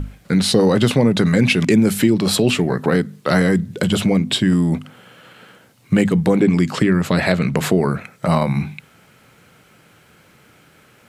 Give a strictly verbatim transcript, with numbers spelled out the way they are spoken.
And so I just wanted to mention, in the field of social work, right, I, I just want to make abundantly clear, if I haven't before, um,